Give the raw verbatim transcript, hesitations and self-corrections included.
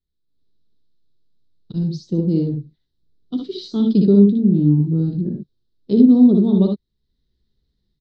I'm still here. Afiş sanki gördün mü ya böyle? Emin olmadım ama bak